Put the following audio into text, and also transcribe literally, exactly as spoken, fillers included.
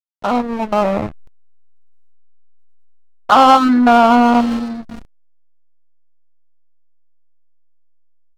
ああ、ああ、